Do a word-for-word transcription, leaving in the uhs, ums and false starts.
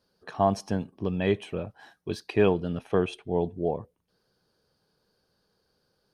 Constant Lemaitre was killed in the First World War.